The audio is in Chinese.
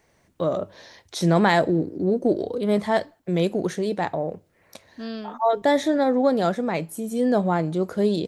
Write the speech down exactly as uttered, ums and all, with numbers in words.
呃，只能买五五股，因为它每股是一百欧。然嗯后，但是呢，如果你要是买基金的话，你就可以